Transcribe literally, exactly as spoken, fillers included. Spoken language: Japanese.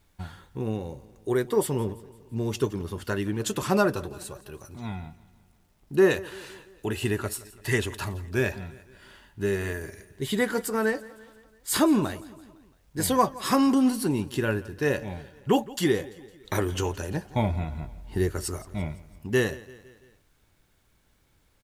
もう俺とそのもう一組のその二人組はちょっと離れたところで座ってる感じ、うん、で俺ヒレカツ定食頼んで、うん、で, でヒレカツがねさんまいでそれが半分ずつに切られてて、うん、ろっ切れある状態ね、うんうんうん、ヒレカツが、うん、で